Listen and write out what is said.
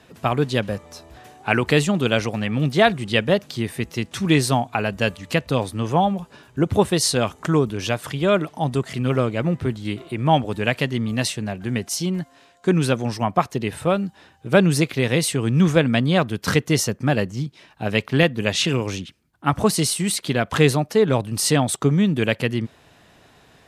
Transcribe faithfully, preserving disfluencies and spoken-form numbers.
par le diabète. À l'occasion de la journée mondiale du diabète qui est fêtée tous les ans à la date du quatorze novembre, le professeur Claude Jaffriol, endocrinologue à Montpellier et membre de l'Académie nationale de médecine, que nous avons joint par téléphone, va nous éclairer sur une nouvelle manière de traiter cette maladie avec l'aide de la chirurgie. Un processus qu'il a présenté lors d'une séance commune de l'Académie.